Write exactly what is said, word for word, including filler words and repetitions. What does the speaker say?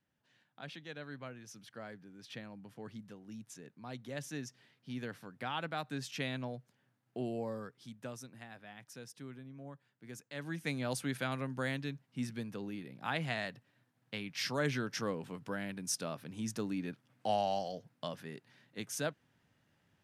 I should get everybody to subscribe to this channel before he deletes it. My guess is he either forgot about this channel or he doesn't have access to it anymore, because everything else we found on Brandon, he's been deleting. I had a treasure trove of Brandon stuff, and he's deleted all of it, except